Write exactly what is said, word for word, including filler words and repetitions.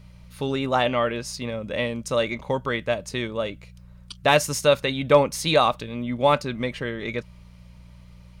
fully Latin artists, you know, and to like incorporate that too. Like that's the stuff that you don't see often, and you want to make sure it gets